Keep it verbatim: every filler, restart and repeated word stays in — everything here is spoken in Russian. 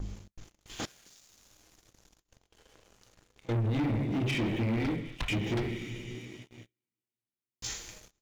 один и четыре, четыре.